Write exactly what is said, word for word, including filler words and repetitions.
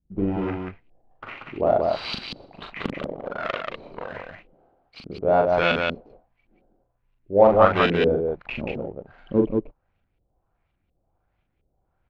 be less. That's one hundred Kelvin. Okay.